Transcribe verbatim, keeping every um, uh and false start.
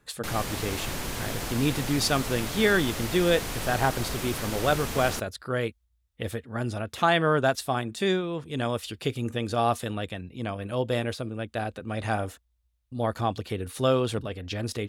for computation, right? If you need to do something here, you can do it. If that happens to be from a web request, that's great. If it runs on a timer, that's fine too. You know, if you're kicking things off in like an, you know, an O-band or something like that, that might have more complicated flows, or like a GenState